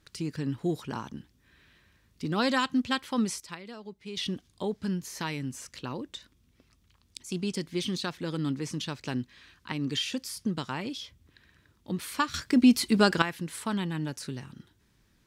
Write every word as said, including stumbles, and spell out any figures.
Artikeln hochladen. Die neue Datenplattform ist Teil der europäischen Open Science Cloud. Sie bietet Wissenschaftlerinnen und Wissenschaftlern einen geschützten Bereich, um fachgebietsübergreifend voneinander zu lernen.